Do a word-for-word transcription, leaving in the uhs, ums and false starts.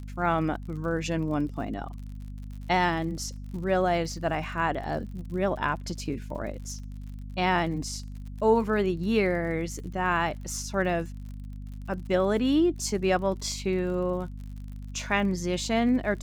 from version one point oh and realized that I had a real aptitude for it. And over the years, that sort of ability to be able to transition or